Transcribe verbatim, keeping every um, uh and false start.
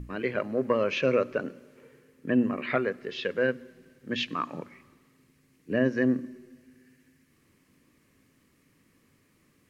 عليها مباشرة من مرحلة الشباب مش معقول. لازم